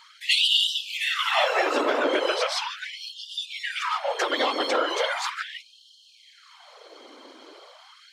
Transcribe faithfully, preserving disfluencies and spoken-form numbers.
Coming off a turn.